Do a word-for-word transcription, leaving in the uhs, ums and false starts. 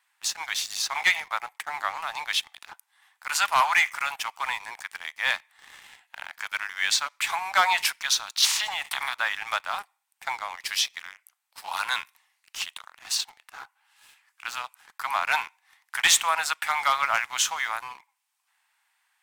있는 것이지 성경이 말하는 평강은 아닌 것입니다. 그래서 바울이 그런 조건에 있는 그들에게 그들을 위해서 평강의 주께서 친히 때마다 일마다 평강을 주시기를 구하는 기도를 했습니다. 그래서 그 말은 그리스도 안에서 평강을 알고 소유한